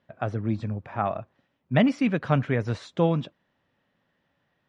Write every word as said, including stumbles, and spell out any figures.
as a regional power. Many see the country as a staunch